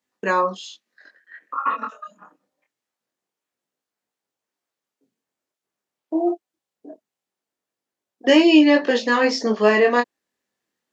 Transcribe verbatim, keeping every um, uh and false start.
graus. Na ilha, pois não, isso no verão é mais